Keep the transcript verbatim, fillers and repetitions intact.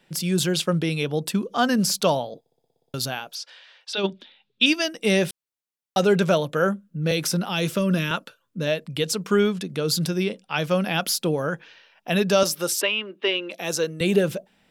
users from being able to uninstall those apps. So even if other developer makes an iPhone app that gets approved, it goes into the iPhone App Store, and it does the same thing as a native